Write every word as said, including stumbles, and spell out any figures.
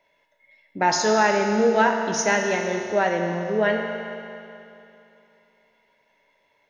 Basoaren muga izadia nahikoa den moduan